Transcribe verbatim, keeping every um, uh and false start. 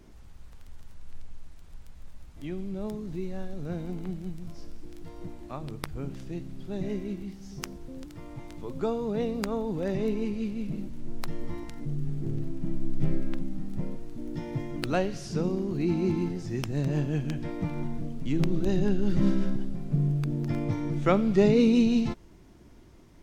You know the islands are a perfect place for going away. Life's so easy there. You live from day